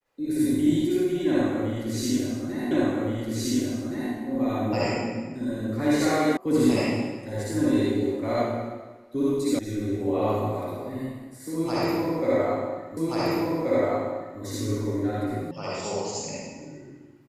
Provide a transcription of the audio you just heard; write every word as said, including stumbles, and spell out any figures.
要するに ビーツービー なのか ビーツーシー なのかね、なのか ビーツーシー なのかね、のが、はい、会社個人に対しての営業か、どっちが自分にこう合うのかとかね、そういうところから、そういうところから、仕事になっている。はい、そうですね。